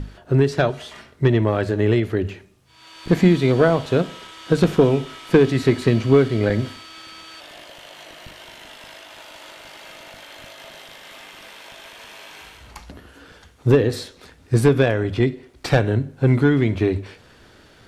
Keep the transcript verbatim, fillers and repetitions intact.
and this helps minimise any leverage. If using a router, has a full thirty-six inch working length, this is the Vari jig, tenon and grooving jig.